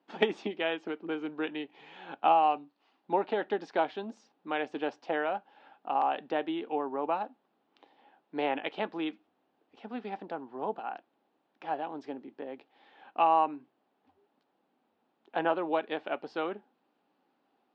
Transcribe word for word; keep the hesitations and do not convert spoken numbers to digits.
plays you guys with Liz and Brittany. Um, more character discussions. Might I suggest Tara, uh, Debbie, or Robot? Man, I can't believe, I can't believe we haven't done Robot. God, that one's gonna be big. Um, another What If episode.